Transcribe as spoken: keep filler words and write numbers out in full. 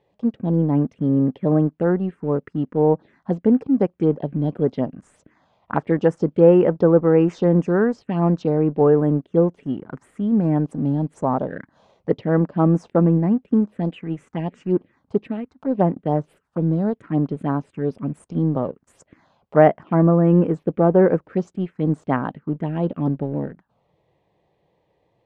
in twenty nineteen, killing thirty-four people, has been convicted of negligence. After just a day of deliberation, jurors found Jerry Boylan guilty of seaman's manslaughter. The term comes from a nineteenth century statute to try to prevent deaths from maritime disasters on steamboats. Brett Harmeling is the brother of Christy Finstad, who died on board.